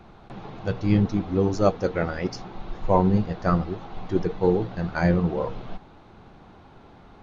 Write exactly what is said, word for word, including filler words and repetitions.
The T N T blows up the granite, forming a tunnel to the core and iron world.